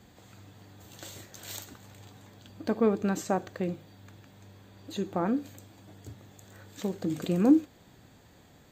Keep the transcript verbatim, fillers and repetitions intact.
Такой вот насадкой тюльпан, желтым кремом.